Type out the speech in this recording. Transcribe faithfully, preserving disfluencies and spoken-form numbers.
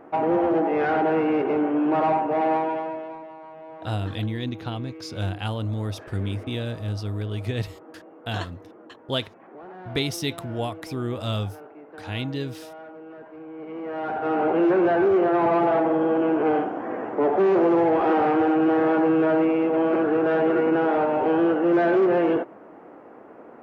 Um, and you're into comics, uh, Alan Moore's Promethea is a really good, um, like, basic walkthrough of kind of